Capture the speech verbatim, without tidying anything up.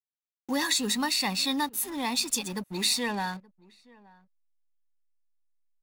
我要是有什么闪失，那自然是姐姐的不是了。